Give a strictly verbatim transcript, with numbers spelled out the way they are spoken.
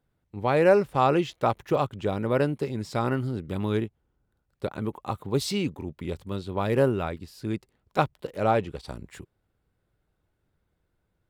Viral فالج تپھ چھُ اکھ جانورن تہٕ انسانَن ہٕنٛز بٮ۪مٲرِ تہٕ امیُک اکھ ؤسیع گروپ یتھ منٛز وائرل لاگہِ سۭتۍ تپھ تہٕ علاج گژھان چھُ۔